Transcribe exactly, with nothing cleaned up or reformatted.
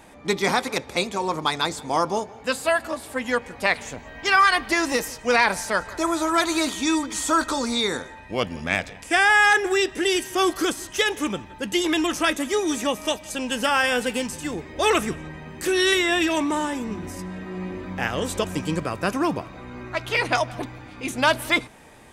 Did you have to get paint all over my nice marble? The circle's for your protection. You don't want to do this without a circle. There was already a huge circle here. Wouldn't matter. Can we please focus, gentlemen? The demon will try to use your thoughts and desires against you. All of you, clear your minds. Al, stop thinking about that robot. I can't help it. He's nutsy.